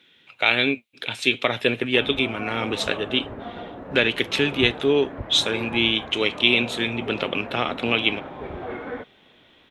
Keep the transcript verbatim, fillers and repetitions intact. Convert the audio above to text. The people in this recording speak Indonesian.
kalian kasih perhatian ke dia tuh gimana. Bisa jadi dari kecil dia itu sering dicuekin, sering dibentak-bentak atau nggak gimana.